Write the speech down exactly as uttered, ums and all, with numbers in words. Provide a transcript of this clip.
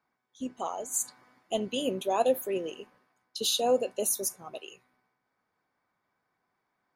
He paused, and beamed rather freely, to show that this was comedy.